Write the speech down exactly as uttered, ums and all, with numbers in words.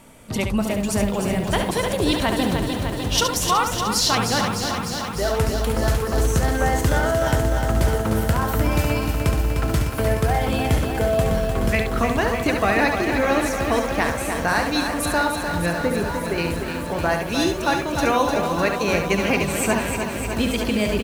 tre komma fem prosent årlig rente og femtini per time. Shop smart hos Skeidar. Velkommen til Biohacking Girls podcast, der vitenskap møter livsstil, og der vi tar kontroll over vår egen helse. Vi dykker ned i